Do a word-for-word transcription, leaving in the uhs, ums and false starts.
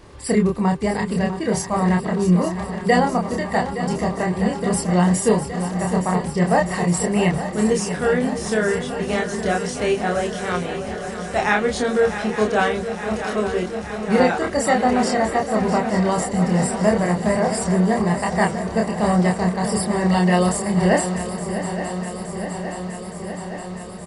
Seribu kematian akibat virus corona per minggu dalam waktu dekat jika tren ini terus berlangsung, kata para pejabat hari Senin. When this current surge began to devastate L A County, the average number of people dying of COVID. Direktur Kesehatan Masyarakat Kabupaten Los Angeles, Barbara Ferrer, sebelumnya mengatakan ketika lonjakan kasus mulai melanda Los Angeles,